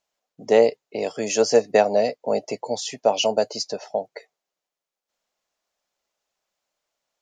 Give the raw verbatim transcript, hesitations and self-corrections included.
Des et rue Joseph Vernet ont été conçus par Jean-Baptiste Franck.